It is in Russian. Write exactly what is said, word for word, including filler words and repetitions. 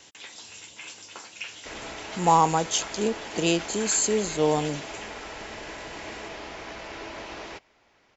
мамочки третий сезон